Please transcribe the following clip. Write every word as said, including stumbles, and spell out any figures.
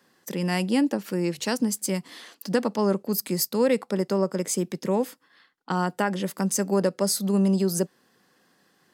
иноагентов, и в частности туда попал иркутский историк, политолог Алексей Петров, а также в конце года по суду Минюст за